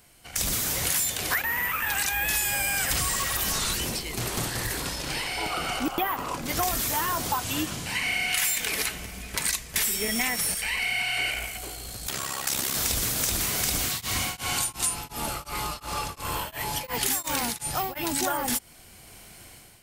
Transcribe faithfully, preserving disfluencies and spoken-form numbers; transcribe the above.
Yes, you're going down, puppy. You're next. Oh my god.